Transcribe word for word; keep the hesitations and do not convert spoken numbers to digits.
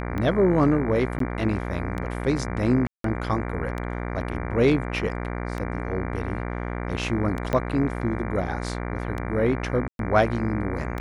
Never run away from anything, but face danger and conquer it, like a brave chick, said the old biddy, as she went clucking through the grass, with her gray turban wagging in the wind.